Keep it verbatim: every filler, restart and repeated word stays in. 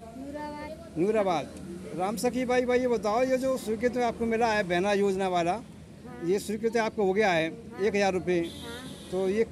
नूराबाद। नूराबाद। राम सखी भाई भाई ये बताओ, ये जो स्वीकृत आपको मिला है बहना योजना वाला, हाँ। ये स्वीकृत आपको हो गया है हाँ। एक हज़ार रुपये, हाँ। तो ये